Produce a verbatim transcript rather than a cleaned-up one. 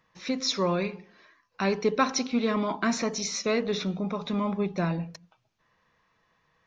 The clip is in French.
Fitzroy a été particulièrement insatisfait de son comportement brutal.